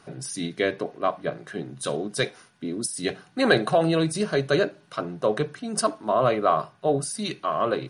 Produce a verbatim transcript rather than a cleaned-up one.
人士嘅獨立人權組織表示啊，呢名抗議女子係第一頻道嘅編輯瑪麗娜·奧斯瓦尼